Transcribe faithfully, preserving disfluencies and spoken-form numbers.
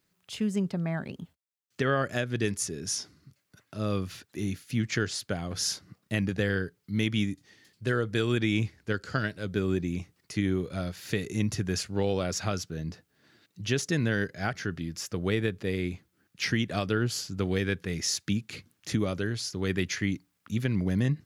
choosing to marry? There are evidences of a future spouse and their maybe their ability, their current ability to uh, fit into this role as husband, just in their attributes, the way that they treat others, the way that they speak to others, the way they treat even women.